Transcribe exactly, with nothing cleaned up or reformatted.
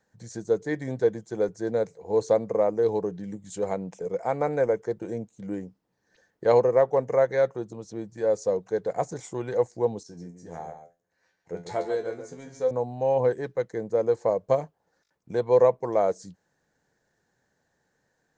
Disetsa tse ding tsa ditsela tsena ho Sanral hore di lokiswe hantle. Re ananela qeto e nkilweng ya hore rakonteraka ya tlwaetse mosebetsi a sa o qeta a se hlole a fuwa mosebetsi hape. Re thabela le tshebedisano mmoho e pakeng tsa lefapha le borapolasi